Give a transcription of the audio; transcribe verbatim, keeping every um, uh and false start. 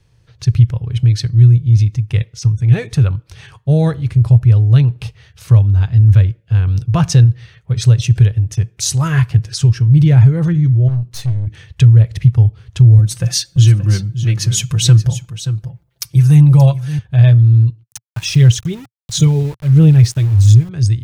to people, which makes it really easy to get something out to them. Or you can copy a link from that invite um, button, which lets you put it into Slack, into social media, however you want to direct people towards this Zoom this room. Zoom makes room. it super makes simple. It super simple. You've then got um, a share screen. So a really nice thing with Zoom is that you